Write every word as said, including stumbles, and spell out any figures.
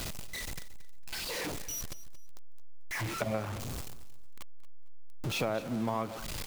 مش عارف ما